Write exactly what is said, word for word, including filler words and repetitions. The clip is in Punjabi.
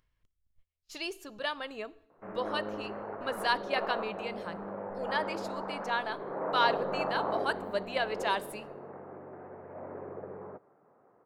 ਸ਼੍ਰੀ ਸੁਬਰਾਮਣੀਅਮ ਬਹੁਤ ਹੀ ਮਜ਼ਾਕੀਆ ਕਾਮੇਡੀਅਨ ਹਨ। ਉਨ੍ਹਾਂ ਦੇ ਸ਼ੋਅ 'ਤੇ ਜਾਣਾ ਪਾਰਵਤੀ ਦਾ ਬਹੁਤ ਵਧੀਆ ਵਿਚਾਰ ਸੀ।